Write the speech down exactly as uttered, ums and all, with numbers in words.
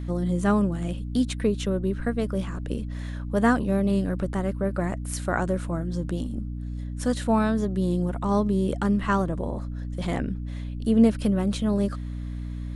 in his own way, each creature would be perfectly happy, without yearning or pathetic regrets for other forms of being. Such forms of being would all be unpalatable to him, even if conventionally